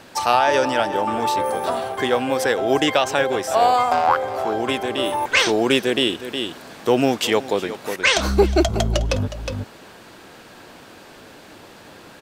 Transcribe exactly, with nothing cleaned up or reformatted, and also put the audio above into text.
자아연이란 연못이 있거든. 어. 그 연못에 오리가 살고 있어요. 어. 그 오리들이 그 오리들이 너무 귀엽거든.